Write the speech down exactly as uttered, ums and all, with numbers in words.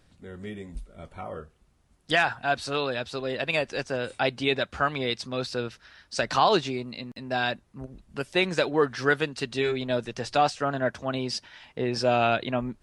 they're meeting uh, power. Yeah, absolutely, absolutely. I think it's it's an idea that permeates most of psychology in, in, in that the things that we're driven to do, you know, the testosterone in our twenties is, uh, you know,